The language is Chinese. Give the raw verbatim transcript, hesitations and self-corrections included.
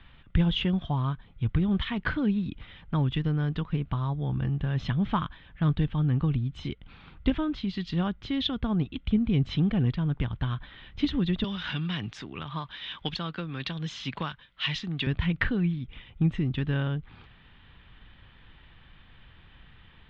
不要喧哗，也不用太刻意。那我觉得呢，就可以把我们的想法让对方能够理解。对方其实只要接受到你一点点情感的这样的表达，其实我觉得就会很满足了哈。我不知道各位有没有这样的习惯，还是你觉得太刻意，因此你觉得